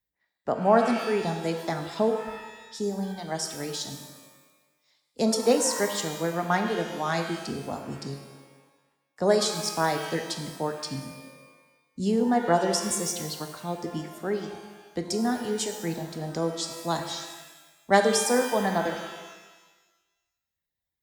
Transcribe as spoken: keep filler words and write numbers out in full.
But more than freedom, they've found hope, healing, and restoration. In today's scripture, we're reminded of why we do what we do. Galatians five, thirteen to fourteen. You, my brothers and sisters, were called to be free, but do not use your freedom to indulge the flesh. Rather, serve one another